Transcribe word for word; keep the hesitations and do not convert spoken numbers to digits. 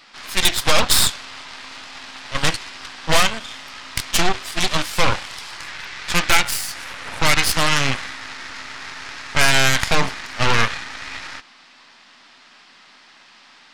Phillips box. And then one, two, three, and four. So that's what is going to uh, hold our